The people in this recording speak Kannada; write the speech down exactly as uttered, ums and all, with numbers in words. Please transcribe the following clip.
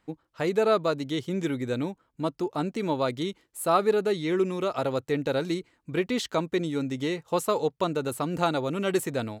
ಹೈದರಾಬಾದಿಗೆ ಹಿಂದಿರುಗಿದನು ಮತ್ತು ಅಂತಿಮವಾಗಿ ಸಾವಿರದ ಏಳುನೂರ ಅರವತ್ತೆಂಟರಲ್ಲಿ ಬ್ರಿಟಿಷ್ ಕಂಪನಿಯೊಂದಿಗೆ ಹೊಸ ಒಪ್ಪಂದದ ಸಂಧಾನವನ್ನು ನಡೆಸಿದನು.